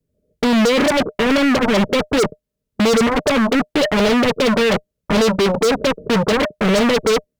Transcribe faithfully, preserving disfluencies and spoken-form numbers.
उमेदवार आनंद हांच्याकूच निर्माता मुख्य आनंदाचे घर आनी दिग्दर्शक सिद्धार्थ आनंदाचेर